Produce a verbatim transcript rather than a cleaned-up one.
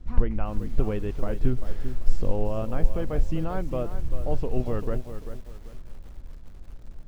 bring down the way they try to. So uh, nice play by C nine, but also over aggressive.